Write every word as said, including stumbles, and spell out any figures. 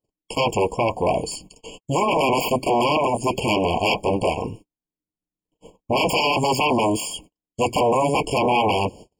counterclockwise. Then notice that the line of the camera up and down. Once I have these elements, you can move the camera left